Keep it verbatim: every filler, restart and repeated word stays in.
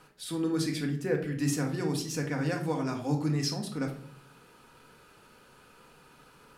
son homosexualité a pu desservir aussi sa carrière, voire la reconnaissance que la